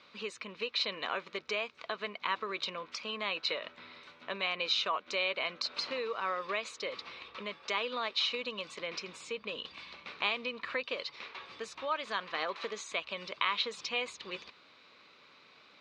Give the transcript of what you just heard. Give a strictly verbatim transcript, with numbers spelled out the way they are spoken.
his conviction over the death of an Aboriginal teenager. A man is shot dead and two are arrested in a daylight shooting incident in Sydney. And in cricket, the squad is unveiled for the second Ashes test with